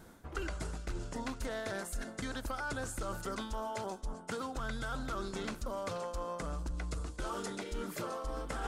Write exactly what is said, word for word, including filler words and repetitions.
Who cares? You're the finest of them all, the one I'm longing for. Longing for.